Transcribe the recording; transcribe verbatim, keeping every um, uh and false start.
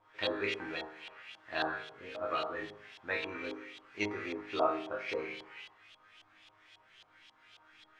television uh, about the, making the interview flow per se.